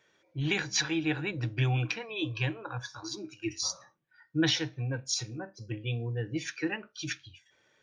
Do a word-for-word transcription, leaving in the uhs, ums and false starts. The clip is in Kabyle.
Lliɣ ttɣilliɣ d idebbiwen kan i yegganen ɣef teɣzi n tegrest, maca tenna-d tselmadt belli ula d ifekran kifkif.